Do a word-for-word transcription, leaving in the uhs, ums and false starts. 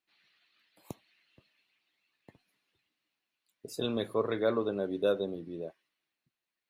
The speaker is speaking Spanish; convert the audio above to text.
Es el mejor regalo de Navidad de mi vida.